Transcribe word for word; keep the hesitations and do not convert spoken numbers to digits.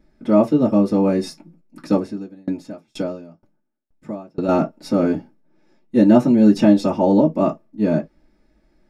drafted. Like I was always, because obviously living in South Australia prior to that. So yeah, nothing really changed a whole lot, but yeah,